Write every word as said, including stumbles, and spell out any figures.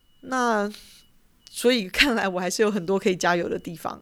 那所以看来我还是有很多可以加油的地方。